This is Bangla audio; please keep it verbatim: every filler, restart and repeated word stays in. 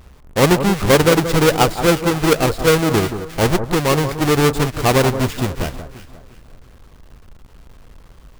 অনেকেই ঘরবাড়ি ছেড়ে আশ্রয় কেন্দ্রে আশ্রয় নিলে অভুক্ত মানুষগুলো রয়েছেন খাবারের দুশ্চিন্তায়।